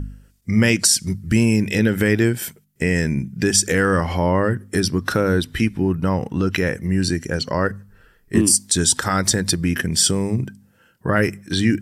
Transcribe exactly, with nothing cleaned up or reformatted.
makes being innovative in this era hard is because people don't look at music as art. It's mm. just content to be consumed, right? You